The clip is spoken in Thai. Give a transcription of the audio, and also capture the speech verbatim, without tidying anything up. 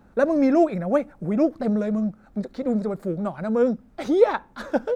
แล้วมึงมีลูกอีกนะเว้ยอุ้ยลูกเต็มเลยมึงมึงคิดดูมึงจะเป็นฝูงหนอนนะมึงเฮีย